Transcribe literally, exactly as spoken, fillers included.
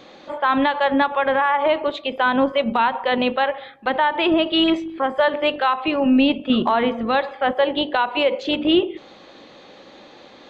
सामना करना पड़ रहा है। कुछ किसानों से बात करने पर बताते हैं कि इस फसल से काफी उम्मीद थी और इस वर्ष फसल की काफी अच्छी थी।